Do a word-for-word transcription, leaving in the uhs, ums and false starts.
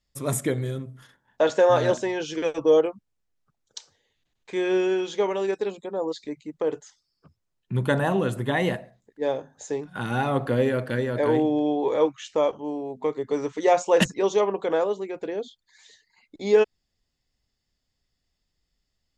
basicamente. Acho que tem lá, eles Ah, têm um jogador que jogava na Liga três do Canelas, que é aqui perto. no Canelas, de Gaia? Yeah, sim. Ah, ok, ok, É ok. o, é o Gustavo, qualquer coisa. Foi, yeah, a seleção- ele jogava no Canelas, Liga três, e